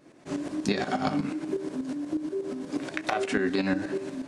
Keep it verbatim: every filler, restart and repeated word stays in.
yeah, um, after dinner,